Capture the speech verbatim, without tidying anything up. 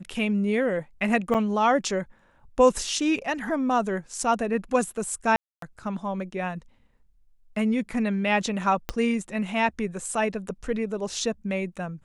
came nearer and had grown larger, both she and her mother saw that it was the Skylark come home again, and you can imagine how pleased and happy the sight of the pretty little ship made them.